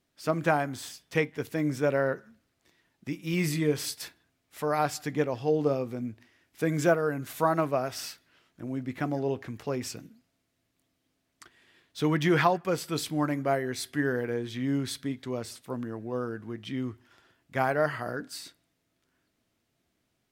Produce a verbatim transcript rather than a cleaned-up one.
sometimes take the things that are the easiest for us to get a hold of and things that are in front of us, and we become a little complacent. So would you help us this morning by your Spirit as you speak to us from your word? Would you guide our hearts?